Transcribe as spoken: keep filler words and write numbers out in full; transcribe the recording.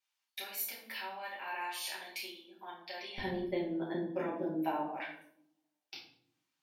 Does dim cawod arall yn y tŷ, ond dydy hynny ddim yn broblem fawr.